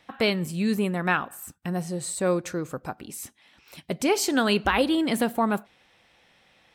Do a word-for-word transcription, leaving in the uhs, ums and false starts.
happens using their mouths. And this is so true for puppies. Additionally, biting is a form of